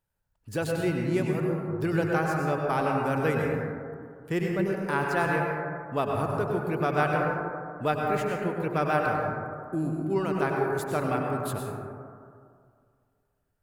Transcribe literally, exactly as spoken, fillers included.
जसले नियमहरू दृढतासँग पालन गर्दैन, फेरि पनि आचार्य वा भक्तको कृपाबाट वा कृष्णको कृपाबाट ऊ पूर्णताको स्तरमा पुग्छ।